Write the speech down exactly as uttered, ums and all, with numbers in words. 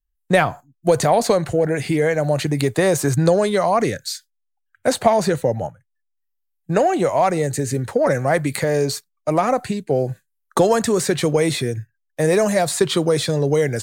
Now, what's also important here, and I want you to get this, is knowing your audience. Let's pause here for a moment. Knowing your audience is important, right? Because a lot of people go into a situation and they don't have situational awareness.